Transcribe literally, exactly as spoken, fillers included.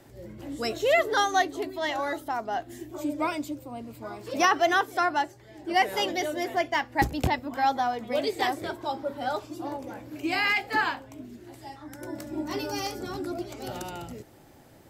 Wait. She does not like Chick-fil-A or Starbucks. She's brought in Chick-fil-A before. I yeah, but not Starbucks. You guys think Miss Smith's like that preppy type of girl that would bring What is stuff? that stuff called, Propel? Oh my. Yeah, I thought. Anyways, no one's looking at me. Uh,